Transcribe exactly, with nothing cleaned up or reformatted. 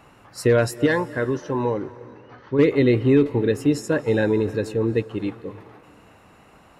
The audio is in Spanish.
Sebastián Caruso Moll fue elegido congresista en la administración de Quirino.